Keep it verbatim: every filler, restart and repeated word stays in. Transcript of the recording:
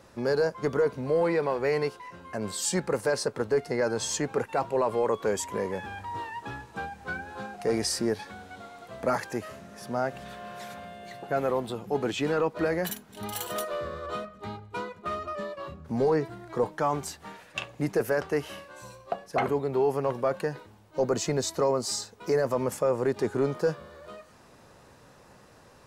Midden, gebruik mooie maar weinig en super verse producten en je gaat een super Capo Lavoro thuis krijgen. Kijk eens hier, prachtig smaak. We gaan er onze aubergine erop leggen. Mooi, krokant, niet te vettig. Ze moet ook in de oven nog bakken. Aubergine is trouwens een van mijn favoriete groenten.